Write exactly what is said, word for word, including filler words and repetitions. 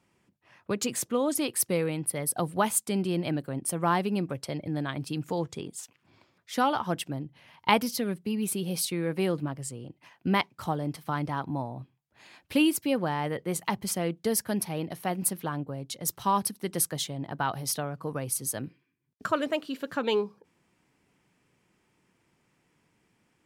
which explores the experiences of West Indian immigrants arriving in Britain in the nineteen forties. Charlotte Hodgman, editor of B B C History Revealed magazine, met Colin to find out more. Please be aware that this episode does contain offensive language as part of the discussion about historical racism. Colin, thank you for coming.